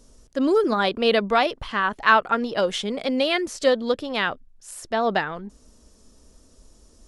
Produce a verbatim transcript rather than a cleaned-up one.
The moonlight made a bright path out on the ocean, and Nan stood looking out, spellbound.